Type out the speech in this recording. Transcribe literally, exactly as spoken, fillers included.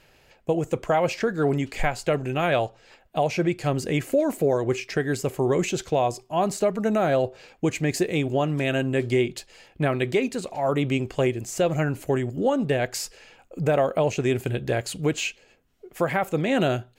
But with the Prowess trigger, when you cast Stubborn Denial, Elsha becomes a four four, which triggers the Ferocious Claws on Stubborn Denial, which makes it a one mana negate. Now, negate is already being played in seven hundred forty-one decks that are Elsha the Infinite decks, which for half the mana,